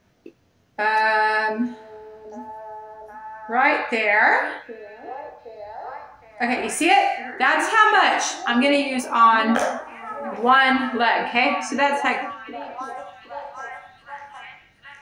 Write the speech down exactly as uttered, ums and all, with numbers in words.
Um, right there. Okay, you see it? That's how much I'm gonna use on one leg, okay? So that's like